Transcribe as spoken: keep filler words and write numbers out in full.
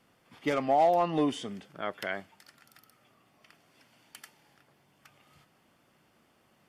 Get them all unloosened. Okay.